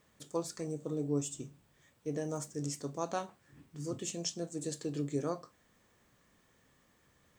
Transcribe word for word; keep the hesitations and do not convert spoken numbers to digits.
Polskiej Niepodległości. jedenastego listopada dwa tysiące dwudziestego drugiego rok.